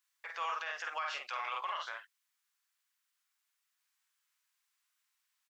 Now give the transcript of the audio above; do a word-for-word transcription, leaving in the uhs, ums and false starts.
Héctor Denzel Washington, ¿lo conoce?